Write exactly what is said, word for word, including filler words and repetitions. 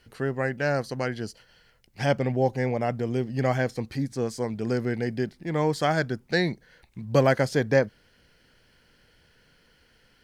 Crib right now, if somebody just happened to walk in when I deliver, you know, have some pizza or something delivered, and they did, you know, so I had to think. But like I said, that